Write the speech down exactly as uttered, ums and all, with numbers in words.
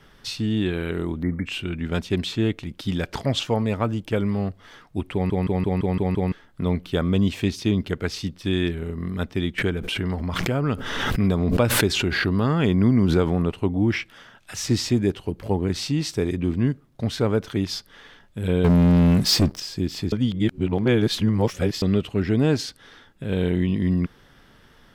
Si, euh, au début de ce, du vingtième siècle, et qui l'a transformé radicalement au tournant, tournant, tournant, tournant, donc qui a manifesté une capacité euh, intellectuelle absolument remarquable. Nous n'avons pas fait ce chemin, et nous, nous avons, notre gauche a cessé d'être progressiste, elle est devenue conservatrice. Euh, c'est, c'est, c'est dans notre jeunesse, euh, une, une